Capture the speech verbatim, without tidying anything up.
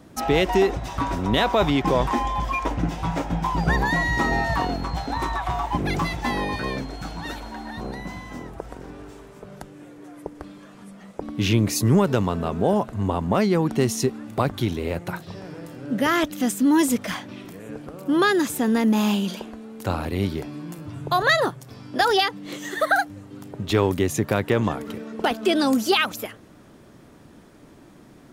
Spėti nepavyko. Žingsniuodama namo, mama jautėsi pakylėta. Gatvės muzika. Mano sena meilė. Tarė ji. O mano nauja. Džiaugėsi Kakė Makė. Pati naujausia.